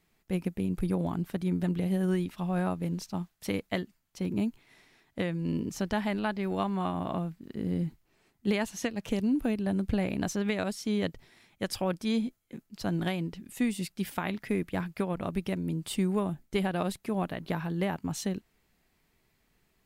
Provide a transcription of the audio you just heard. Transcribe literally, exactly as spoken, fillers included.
begge ben på jorden, fordi man bliver hævet i fra højre og venstre til alting, ikke? Øhm, så der handler det jo om at, at øh, lære sig selv at kende på et eller andet plan. Og så vil jeg også sige, at jeg tror, de sådan rent fysisk, de fejlkøb, jeg har gjort op igennem mine tyvere, det har da også gjort, at jeg har lært mig selv